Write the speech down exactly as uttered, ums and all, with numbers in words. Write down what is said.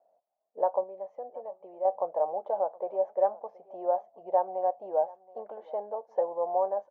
La combinación tiene actividad contra muchas bacterias gram positivas y gram negativas, incluyendo Pseudomonas